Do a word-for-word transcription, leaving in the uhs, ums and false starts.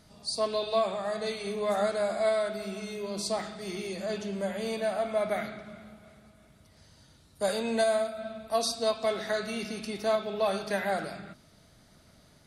صلى الله عليه وعلى آله وصحبه أجمعين. أما بعد، فإن أصدق الحديث كتاب الله تعالى،